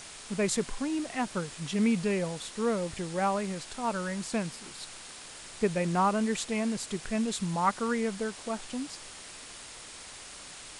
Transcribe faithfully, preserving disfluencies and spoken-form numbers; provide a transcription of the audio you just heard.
With a supreme effort, Jimmie Dale strove to rally his tottering senses. Did they not understand the stupendous mockery of their questions?